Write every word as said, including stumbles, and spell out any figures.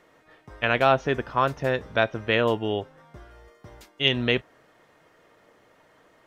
And I gotta say, the content that's available in Maple